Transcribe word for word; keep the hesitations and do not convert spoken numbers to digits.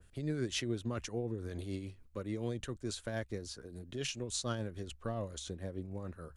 He knew that she was much older than he, but he only took this fact as an additional sign of his prowess in having won her.